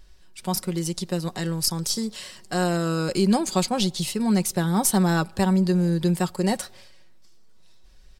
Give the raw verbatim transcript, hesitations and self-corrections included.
Je pense que les équipes, elles, ont, elles l'ont senti. Euh, et non, franchement, j'ai kiffé mon expérience. Ça m'a permis de me, de me faire connaître.